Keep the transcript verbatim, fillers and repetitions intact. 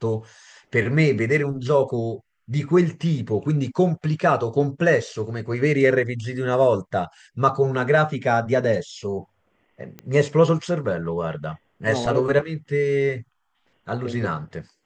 fatto, per me vedere un gioco di quel tipo, quindi complicato, complesso, come quei veri R P G di una volta, ma con una grafica di adesso, eh, mi è esploso il cervello, guarda. È No, stato è, veramente è, allucinante.